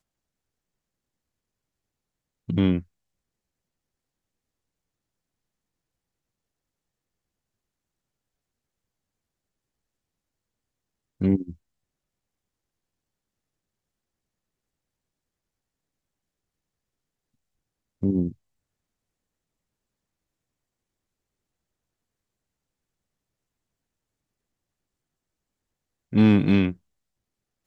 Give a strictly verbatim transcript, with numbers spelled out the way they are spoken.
امم. امم. امم. امم.